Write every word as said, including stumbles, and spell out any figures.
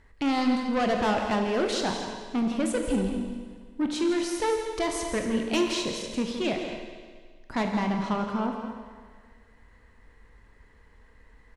And what about Alyosha and his opinion, which you were so desperately anxious to hear? Cried Madame Holikov.